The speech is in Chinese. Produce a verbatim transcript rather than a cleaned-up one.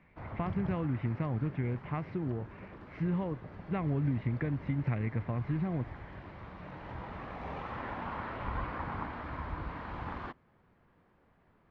发生在我旅行上，我就觉得它是我之后让我旅行更精彩的一个方式。像我。